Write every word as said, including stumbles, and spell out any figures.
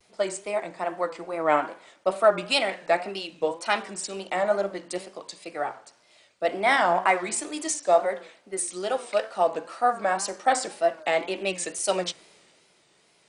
place there and kind of work your way around it. But for a beginner, that can be both time-consuming and a little bit difficult to figure out. But now, I recently discovered this little foot called the Curve Master Presser Foot, and it makes it so much